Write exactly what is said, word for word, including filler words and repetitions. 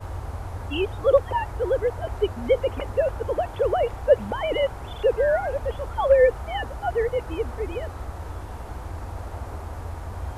Each little pack delivers a significant dose of electrolytes, vitamins, sugar, artificial colors, and other iffy ingredients.